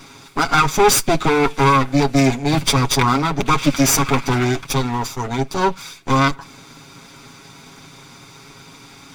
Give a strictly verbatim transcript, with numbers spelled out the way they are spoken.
Our first speaker uh, will be Mircea Cioana, the Deputy Secretary General for NATO. Uh,